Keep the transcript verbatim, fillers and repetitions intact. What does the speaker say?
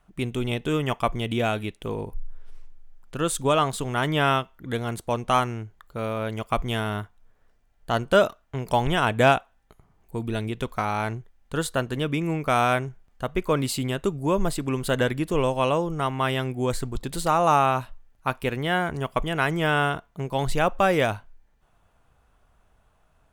pintunya itu nyokapnya dia gitu. Terus gue langsung nanya dengan spontan ke nyokapnya, "Tante, engkongnya ada?" Gue bilang gitu kan. Terus tantenya bingung kan. Tapi kondisinya tuh gue masih belum sadar gitu loh kalau nama yang gue sebut itu salah. Akhirnya nyokapnya nanya, "Engkong siapa ya?"